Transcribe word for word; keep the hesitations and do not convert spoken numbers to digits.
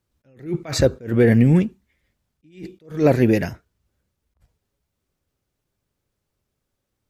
El riu passa per Beranui i Tor-la-ribera.